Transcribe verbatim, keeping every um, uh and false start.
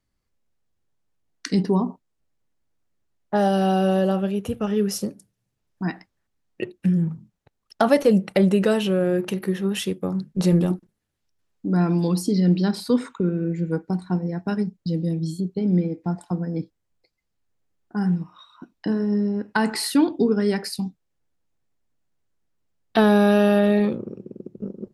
Et toi? Euh, la vérité, pareil aussi. Ouais. Mm. En fait, elle, elle dégage euh, quelque chose, je sais pas. J'aime bien. Bah, moi aussi, j'aime bien, sauf que je veux pas travailler à Paris. J'aime bien visiter, mais pas travailler. Alors, euh, action ou réaction? Euh,